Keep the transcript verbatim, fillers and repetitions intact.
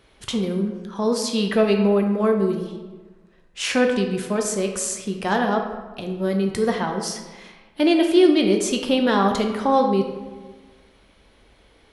Afternoon, Halsey growing more and more moody. Shortly before six, he got up and went into the house, and in a few minutes he came out and called me